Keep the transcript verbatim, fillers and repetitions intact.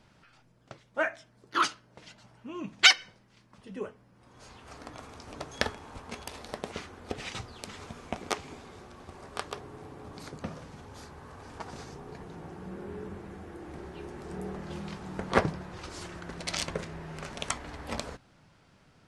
What? Hmm. What you doing?